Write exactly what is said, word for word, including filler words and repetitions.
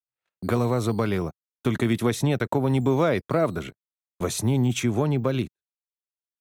Голова заболела. Только ведь во сне такого не бывает, правда же? Во сне ничего не болит.